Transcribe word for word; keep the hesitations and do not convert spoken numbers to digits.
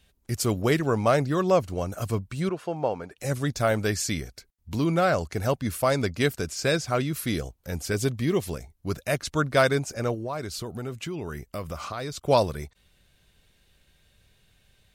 It's a way to remind your loved one of a beautiful moment every time they see it. Blue Nile can help you find the gift that says how you feel and says it beautifully, with expert guidance and a wide assortment of jewelry of the highest quality.